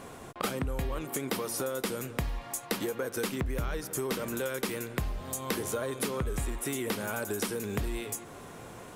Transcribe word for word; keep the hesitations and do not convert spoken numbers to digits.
I know one thing for certain, you better keep your eyes peeled, I'm lurking. Cause I told the city in Addison Lee